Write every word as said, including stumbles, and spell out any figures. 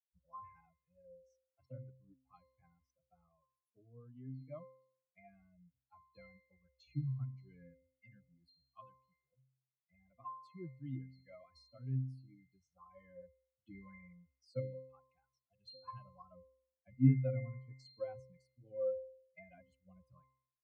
what I have is I started the Brute podcast about four years ago, and I've done over two hundred interviews with other people. And about two or three years ago, I started to desire doing solo podcasts. I just I had a lot of ideas that I wanted to express and explore, and I just wanted to like